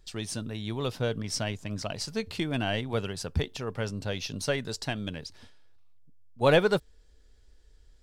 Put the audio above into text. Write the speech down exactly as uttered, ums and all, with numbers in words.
recently, you will have heard me say things like, so the Q and A, whether it's a pitch or a presentation, say there's ten minutes. Whatever the